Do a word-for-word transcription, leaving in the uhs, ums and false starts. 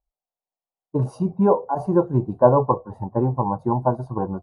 El sitio ha sido criticado por presentar información falsa sobre noticias.